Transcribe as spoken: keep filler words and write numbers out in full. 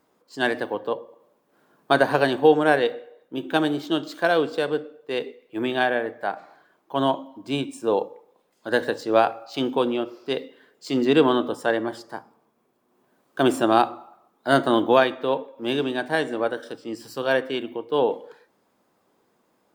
死なれたこと、また墓に葬られ、三日目に死の力を打ち破ってよみがえられた、この事実を私たちは信仰によって信じるものとされました。神様、あなたのご愛と恵みが絶えず私たちに注がれていることを